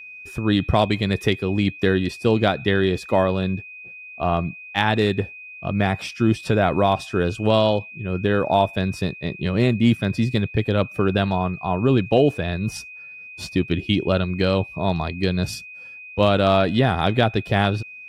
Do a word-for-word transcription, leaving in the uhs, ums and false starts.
three probably going to take a leap there. You still got Darius Garland, um, added uh, Max Strus to that roster as well. You know, their offense and, and you know and defense, he's going to pick it up for them on on really both ends. Stupid Heat let him go. Oh my goodness. But uh, yeah, I've got the Cavs